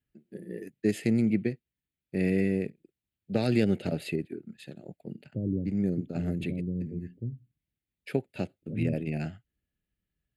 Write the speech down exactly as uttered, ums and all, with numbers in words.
Eee, de senin gibi, eee, Dalyan'ı tavsiye ediyorum mesela o konuda. Dalyan. Bilmiyorum daha Gittim abi. önce Dalyan'a gittin da mi? gittim. Çok tatlı bir yer ya.